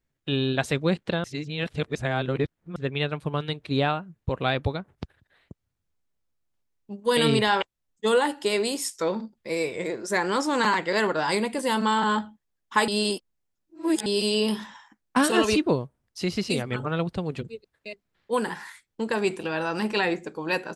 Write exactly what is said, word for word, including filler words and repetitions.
La secuestra, sí, sí, se termina transformando en criada por la época. Bueno, Eh, mira, yo las que he visto, eh, o sea, no son nada que ver, ¿verdad? Hay una que se llama High y ah, solo vi sí, po. Sí, sí, sí, a mi hermana le gusta mucho. una, un capítulo, ¿verdad? No es que la he visto completa.